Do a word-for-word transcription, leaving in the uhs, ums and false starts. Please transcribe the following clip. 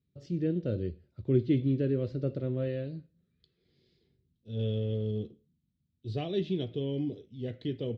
den tady. A kolik těch dní tady vlastně ta tramvaj je? E, záleží na tom, jak je ta